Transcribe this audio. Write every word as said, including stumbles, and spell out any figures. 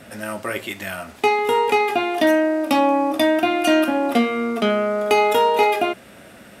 and then I'll break it down.